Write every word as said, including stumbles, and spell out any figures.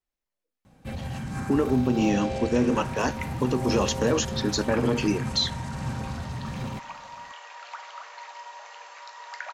Una companyia amb poder de mercat pot apujar els preus sense perdre clients.